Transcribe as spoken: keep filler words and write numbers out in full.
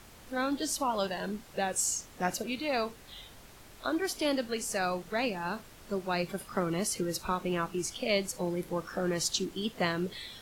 Um, just swallow them. That's that's what you do. Understandably so, Rhea, the wife of Cronus, who is popping out these kids only for Cronus to eat them,